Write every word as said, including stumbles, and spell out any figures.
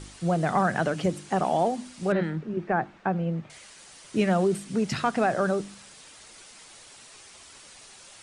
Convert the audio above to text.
when there aren't other kids at all? What mm. if you've got, I mean, you know, we we talk about, or